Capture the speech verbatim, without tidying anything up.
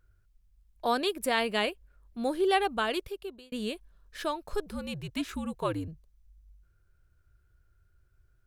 অনেক জায়গায় মহিলারা বাড়ি থেকে বেরিয়ে শঙ্খধ্বনি দিতে শুরু করেন।